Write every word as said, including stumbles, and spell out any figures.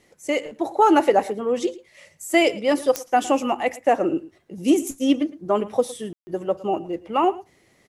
C'est pourquoi on a fait la phénologie. C'est bien sûr c'est un changement externe visible dans le processus de développement des plantes,